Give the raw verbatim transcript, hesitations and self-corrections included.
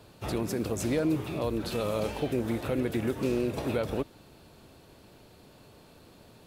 Sie uns interessieren und äh, gucken, wie können wir die Lücken überbrücken.